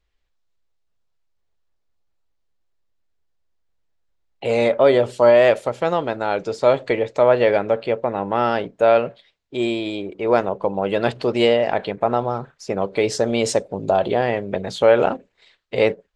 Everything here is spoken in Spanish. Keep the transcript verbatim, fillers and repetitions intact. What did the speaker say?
Eh, oye, fue, fue fenomenal. Tú sabes que yo estaba llegando aquí a Panamá y tal. Y, y bueno, como yo no estudié aquí en Panamá, sino que hice mi secundaria en Venezuela, eh,